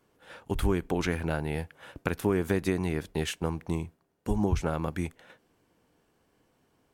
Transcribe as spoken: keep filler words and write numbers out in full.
o Tvoje požehnanie, pre Tvoje vedenie v dnešnom dni. Pomôž nám, aby